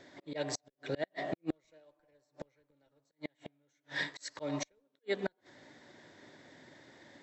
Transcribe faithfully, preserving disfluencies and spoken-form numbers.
jak zwykle, mimo że okres Bożego Narodzenia się już skończył, to jednak